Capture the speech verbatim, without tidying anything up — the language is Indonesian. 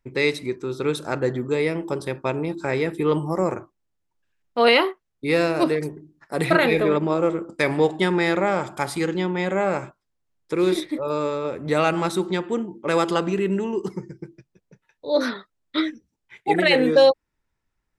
vintage gitu. Terus ada juga yang konsepannya kayak film horor. Oh ya? Iya, ada Uh, yang ada yang keren kayak tuh. film horor, temboknya merah, kasirnya merah. Terus eh, jalan masuknya pun lewat labirin dulu. Wah, Ini keren serius. tuh.